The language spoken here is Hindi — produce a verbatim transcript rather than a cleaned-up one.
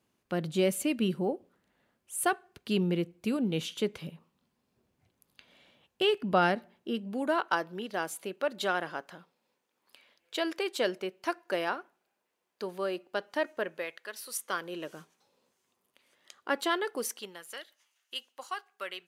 पर जैसे भी हो, सबकी मृत्यु निश्चित है। एक बार एक बूढ़ा आदमी रास्ते पर जा रहा था। चलते चलते थक गया तो वह एक पत्थर पर बैठकर सुस्ताने लगा। अचानक उसकी नज़र एक बहुत बड़े